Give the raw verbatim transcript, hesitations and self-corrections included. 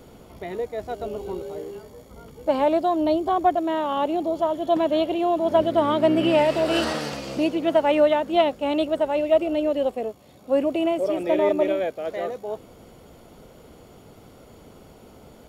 पहले कैसा चंद्रकुंड था? पहले तो नहीं था, बट मैं आ रही हूँ दो साल से तो मैं देख रही हूँ, दो साल से तो हाँ गंदगी है थोड़ी, बीच बीच में सफाई हो जाती है, कहने की सफाई हो जाती है, नहीं होती तो फिर वही रूटीन है इस चीज़ का नॉर्मल।